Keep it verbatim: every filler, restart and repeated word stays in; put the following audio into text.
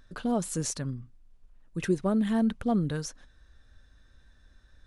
A class system, which with one hand plunders,